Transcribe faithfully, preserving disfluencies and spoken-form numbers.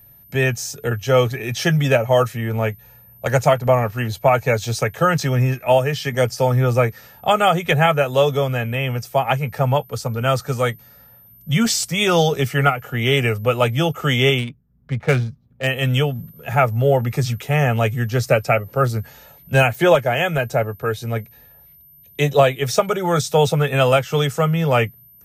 bits or jokes. It shouldn't be that hard for you. And like, like I talked about on a previous podcast, just like Currency, when he, all his shit got stolen, he was like, oh no, he can have that logo and that name. It's fine. I can come up with something else. Cause like you steal if you're not creative, but like you'll create because, and, and you'll have more because you can, like you're just that type of person. And I feel like I am that type of person. Like it, like if somebody were to steal something intellectually from me, like